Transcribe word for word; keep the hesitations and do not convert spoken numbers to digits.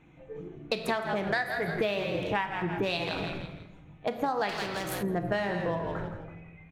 It took him most of the day to track you down. It's all like you listen to Bird Walk.